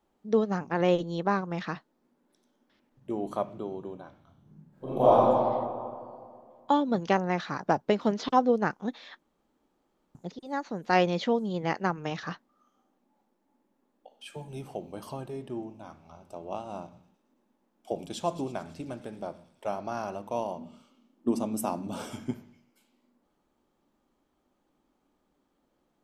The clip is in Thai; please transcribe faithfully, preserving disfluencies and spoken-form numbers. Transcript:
ดูหนังอะไรอย่างงี้บ้างไหมคะดูครับดูดูหนังคุณกวางอ้อเหมือนกันเลยค่ะแบบเป็นคนชอบดูหนังที่น่าสนใจในช่วงนี้แนะนำไหมคะช่วงนี้ผมไม่ค่อยได้ดูหนังอะแต่ว่าผมจะชอบดูหนังที่มันเป็นแบบดราม่าแล้วก็ดูซ้ำ